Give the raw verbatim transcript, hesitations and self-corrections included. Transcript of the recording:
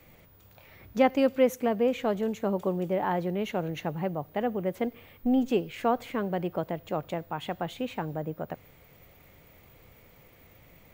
জাতীয় প্রেস ক্লাবে স্বজন সহকর্মীদের আয়োজনে স্মরণ সভায় বক্তারা বলেছেন, নিজে সৎ সাংবাদিকতার চর্চার পাশাপাশি সাংবাদিকতা